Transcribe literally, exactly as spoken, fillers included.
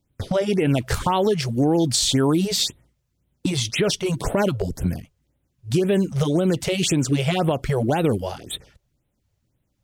played in the College World Series is just incredible to me, given the limitations we have up here weather-wise.